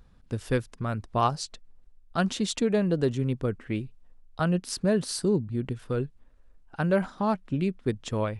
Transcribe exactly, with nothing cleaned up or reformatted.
The fifth month passed, and she stood under the juniper tree, and it smelled so beautiful, and her heart leaped with joy.